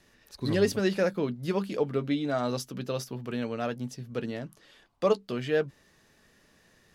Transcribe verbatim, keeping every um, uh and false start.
Zkusím Měli jsme teďka takovou divoký období na zastupitelstvu v Brně nebo na radnici v Brně, protože